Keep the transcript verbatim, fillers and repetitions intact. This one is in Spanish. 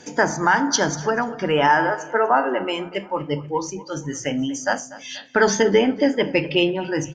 Estas manchas fueron creadas probablemente por depósitos de cenizas procedentes de pequeños